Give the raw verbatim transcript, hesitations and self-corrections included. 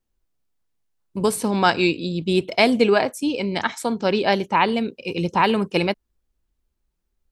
بص، هما ي- ي- بيتقال دلوقتي ان احسن طريقة لتعلم لتعلم الكلمات